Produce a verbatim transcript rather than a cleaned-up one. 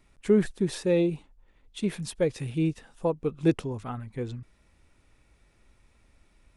Truth to say, Chief Inspector Heat thought but little of anarchism.